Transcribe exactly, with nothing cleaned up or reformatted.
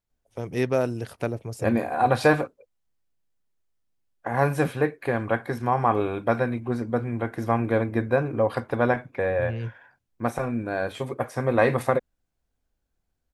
فاهم ايه بقى اللي اختلف مثلا؟ يعني انا شايف هانز فليك مركز معاهم على البدني، الجزء البدني مركز معاهم جامد جدا. لو خدت بالك آه، مم. مثلا آه، شوف اجسام اللعيبه فرق